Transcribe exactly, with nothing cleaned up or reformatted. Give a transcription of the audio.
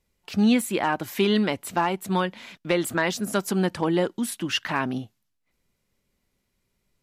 Genieße auch den Film ein zweites Mal, weil es meistens noch zu einem tollen Austausch kam.